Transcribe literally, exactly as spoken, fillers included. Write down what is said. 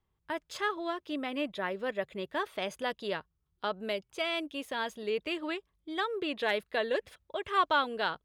अच्छा हुआ कि मैंने ड्राइवर रखने का फैसला किया। अब मैं चैन की सांस लेते हुए लंबी ड्राइव का लुत्फ़ उठा पाऊँगा।